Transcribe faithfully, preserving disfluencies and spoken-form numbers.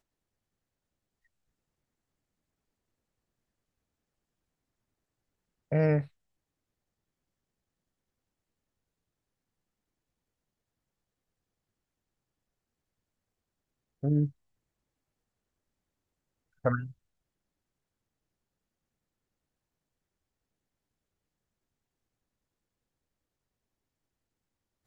امم. امم. تمام.